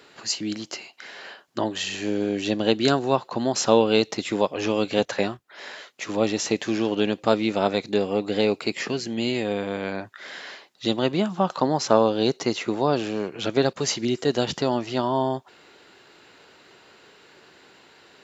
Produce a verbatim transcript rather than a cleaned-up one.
possibilité. Donc je j'aimerais bien voir comment ça aurait été, tu vois. Je regrette rien. Tu vois, j'essaie toujours de ne pas vivre avec de regrets ou quelque chose, mais euh, j'aimerais bien voir comment ça aurait été, tu vois. Je- j'avais la possibilité d'acheter environ